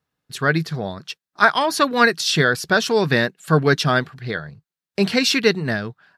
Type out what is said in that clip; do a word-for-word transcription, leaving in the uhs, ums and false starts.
It's ready to launch. I also wanted to share a special event for which I'm preparing. In case you didn't know,